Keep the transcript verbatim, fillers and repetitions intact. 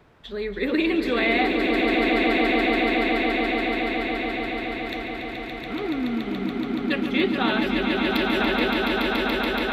Actually really enjoy it. Mm. The